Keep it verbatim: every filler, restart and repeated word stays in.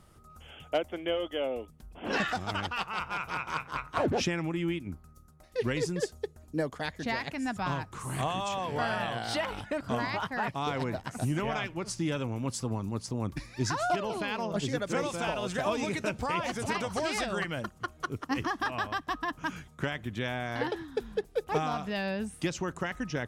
That's a no-go. Right. Shannon, what are you eating? Raisins? No, Cracker Jack Jacks. Jack in the Box. Oh, Cracker oh, wow. Jack in the Box. I would. You know yeah. what? I? What's the other one? What's the one? What's the one? Is it oh. Fiddle Faddle? Oh, she got a Fiddle Faddle. Oh, look at the prize. It's a divorce agreement. Oh. Cracker Jack. I uh, love those. Guess where Cracker Jack